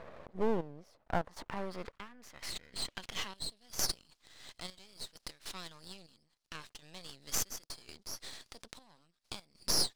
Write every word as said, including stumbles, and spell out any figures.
These are the supposed ancestors of the House of Este, and it is with their final union, after many vicissitudes, that the poem ends.